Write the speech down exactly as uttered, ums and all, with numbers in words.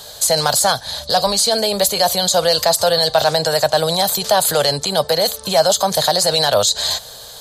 En Marsá, la Comisión de Investigación sobre el Castor en el Parlamento de Cataluña cita a Florentino Pérez y a dos concejales de Vinaròs.